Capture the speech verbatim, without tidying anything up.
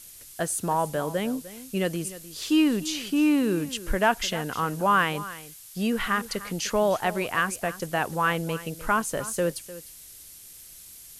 a small building, you know, these huge, huge production on wine, you have to control every aspect of that winemaking process. So it's